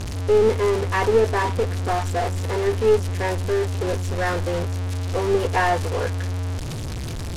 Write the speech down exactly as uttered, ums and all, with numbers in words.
In an adiabatic process, energy is transferred to its surroundings only as work.